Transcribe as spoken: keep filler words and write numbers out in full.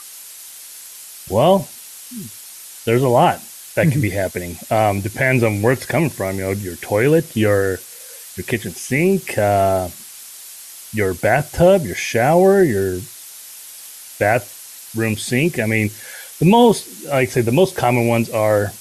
Well, there's a lot that could be happening. Um, depends on where it's coming from. You know, your toilet, your your kitchen sink, uh, your bathtub, your shower, your bathroom sink. I mean, the most, like I say, the most common ones are